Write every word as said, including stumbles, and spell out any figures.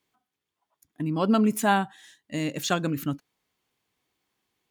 אני מאוד ממליצה, אפשר גם לפנות